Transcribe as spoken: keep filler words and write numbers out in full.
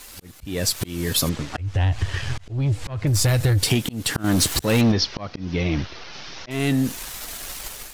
like P S P or something like that. We fucking sat there taking turns playing this fucking game. And